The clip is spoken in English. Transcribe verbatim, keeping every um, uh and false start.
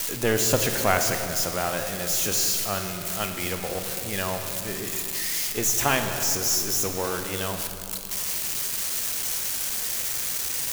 there's such a classicness about it, and it's just un, unbeatable. You know, it, it's timeless is, is the word, you know.